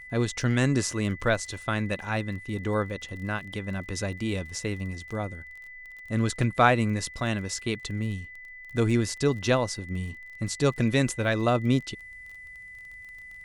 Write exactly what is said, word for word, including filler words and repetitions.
I was tremendously impressed to find that Ivan Fyodorovich had not given up his idea of saving his brother, and was confiding this plan of escape to me, though he was still jealous of me and still convinced that I loved Mitya.